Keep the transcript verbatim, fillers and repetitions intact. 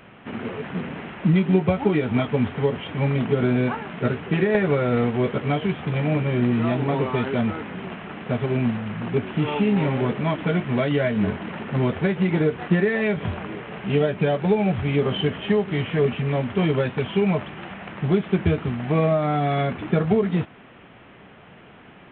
не глубоко я знаком с творчеством Игоря Растеряева, вот, отношусь к нему, ну, я не могу сказать там с особым восхищением, вот, но абсолютно лояльно. Вот, кстати, Игорь Растеряев, и Вася Обломов, и Юра Шевчук, и еще очень много кто, и Вася Шумов выступят в Петербурге.